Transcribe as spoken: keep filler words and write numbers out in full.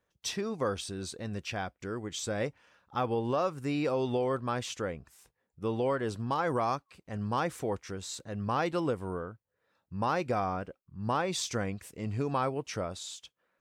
two verses in the chapter which say, I will love thee, O Lord, my strength. The Lord is my rock and my fortress and my deliverer, my God, my strength, in whom I will trust.